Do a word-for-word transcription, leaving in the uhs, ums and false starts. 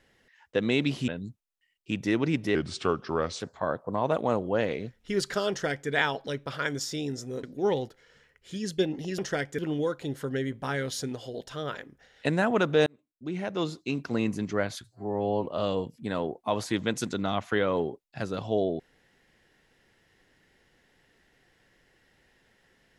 that maybe he he did what he did to start Jurassic Park. When all that went away, he was contracted out, like behind the scenes in the world. He's been he's contracted and working for maybe Biosyn the whole time. And that would have been, we had those inklings in Jurassic World of, you know, obviously Vincent D'Onofrio has a whole